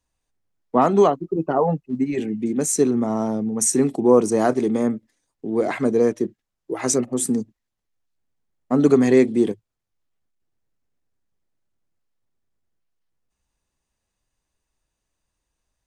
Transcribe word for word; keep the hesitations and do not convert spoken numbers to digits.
وعنده على فكرة تعاون كبير، بيمثل مع ممثلين كبار زي عادل إمام وأحمد راتب وحسن حسني. عنده جماهيرية كبيرة.